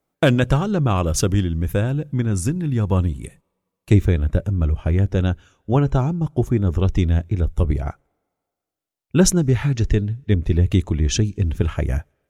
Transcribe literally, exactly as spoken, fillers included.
أن نتعلم على سبيل المثال من الزن الياباني كيف نتأمل حياتنا ونتعمق في نظرتنا إلى الطبيعة. لسنا بحاجة لامتلاك كل شيء في الحياة،